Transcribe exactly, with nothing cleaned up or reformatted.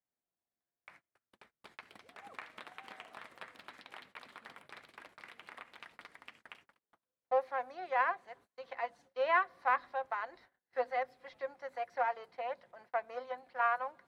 Pro Familia setzt sich als der Fachverband für selbstbestimmte Sexualität und Familienplanung